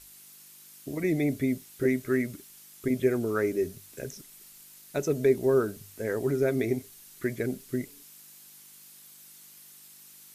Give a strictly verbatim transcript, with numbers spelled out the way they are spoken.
What do you mean pre pre pre pre-generated? That's that's a big word there. What does that mean? Pre-gen pre